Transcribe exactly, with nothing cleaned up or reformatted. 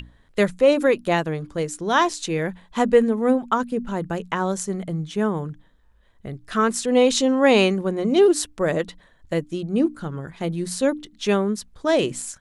Their favorite gathering place last year had been the room occupied by Allison and Joan, and consternation reigned when the news spread that the newcomer had usurped Joan's place.